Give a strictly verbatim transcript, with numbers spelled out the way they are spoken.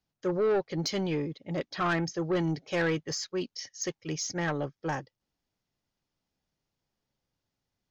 The war continued, and at times the wind carried the sweet, sickly smell of blood.